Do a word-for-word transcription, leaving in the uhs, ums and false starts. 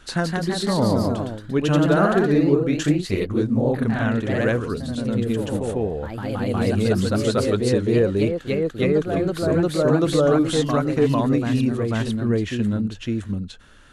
had to be solved, which undoubtedly would be treated with more comparative reverence than heretofore. I him suffered severely, yet from the blow struck him on the eve of aspiration and achievement.